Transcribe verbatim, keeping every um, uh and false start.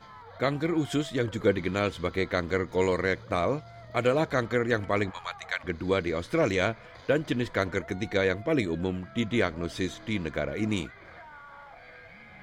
Kanker usus yang juga dikenal sebagai kanker kolorektal adalah kanker yang paling mematikan kedua di Australia dan jenis kanker ketiga yang paling umum didiagnosis di negara ini.